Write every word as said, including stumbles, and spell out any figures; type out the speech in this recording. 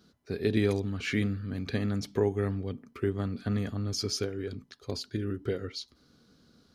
The ideal machine maintenance program would prevent any unnecessary and costly repairs.